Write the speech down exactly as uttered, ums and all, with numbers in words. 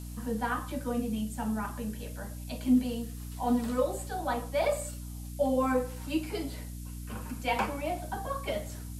For that, you're going to need some wrapping paper. It can be on the roll still like this, or you could decorate a bucket